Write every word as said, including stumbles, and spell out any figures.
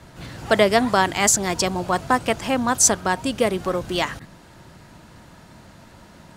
Pedagang bahan es sengaja membuat paket hemat serba tiga ribu rupiah.